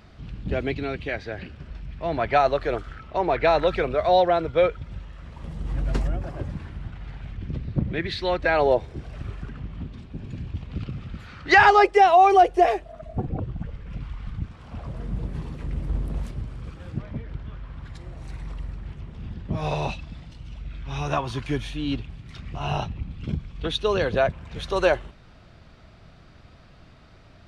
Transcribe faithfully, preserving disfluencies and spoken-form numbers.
Dad, make another cast, Zach. Oh my God, look at them. Oh my God, look at them. They're all around the boat. Maybe slow it down a little. Yeah, like that, or like that. Oh, oh, that was a good feed. Ah, they're still there, Zach. They're still there.